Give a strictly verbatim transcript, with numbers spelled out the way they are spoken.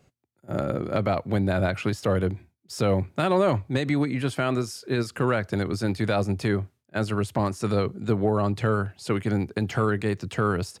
uh, about when that actually started. So I don't know. Maybe what you just found is is correct, and it was in two thousand two as a response to the the war on terror, so we can in- interrogate the terrorists.